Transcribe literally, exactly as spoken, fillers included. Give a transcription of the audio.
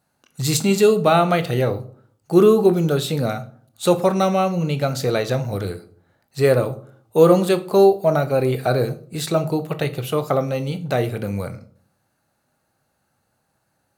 जिस्निजौ बा मायथाइयाव, गुरु गोबिंद सिंहआ जफरनामा मुंनि गांसे लाइजाम हरो, जेराव औरंगजेबखौ अनागारि आरो इस्लामखौ फोथाय खेबस' खालामनायनि दाय होदोंमोन।